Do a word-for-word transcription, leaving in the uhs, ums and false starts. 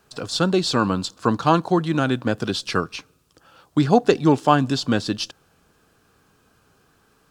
of Sunday sermons from Concord United Methodist Church. We hope that you'll find this message